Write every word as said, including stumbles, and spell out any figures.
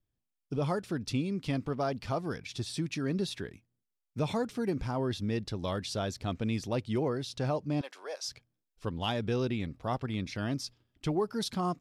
The Hartford team can provide coverage to suit your industry. The Hartford empowers mid to large-size companies like yours to help manage risk, from liability and property insurance to workers' comp